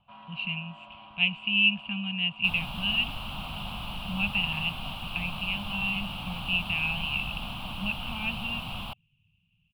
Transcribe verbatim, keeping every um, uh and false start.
By seeing someone as either good or bad, idealized or devalued. What causes